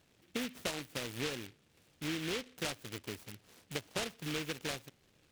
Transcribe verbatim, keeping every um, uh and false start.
speech sounds as well. We make classification. The first major classification